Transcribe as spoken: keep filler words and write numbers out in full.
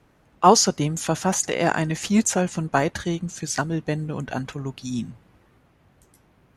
Außerdem verfasste er eine Vielzahl von Beiträgen für Sammelbände und Anthologien.